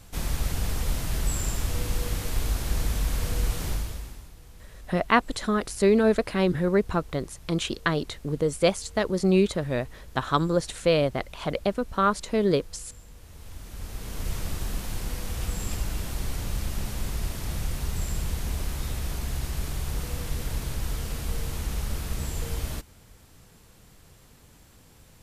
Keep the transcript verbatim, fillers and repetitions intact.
Her appetite soon overcame her repugnance, and she ate, with a zest that was new to her, the humblest fare that had ever passed her lips.